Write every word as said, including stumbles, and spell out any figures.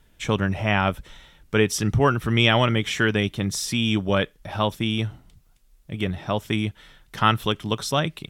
children have. But it's important for me. I want to make sure they can see what healthy, again, healthy conflict looks like